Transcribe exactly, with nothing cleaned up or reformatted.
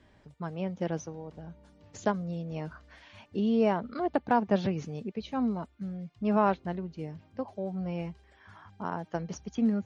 в моменте развода, в сомнениях. И ну, это правда жизни. И причем неважно, люди духовные, там, без пяти минут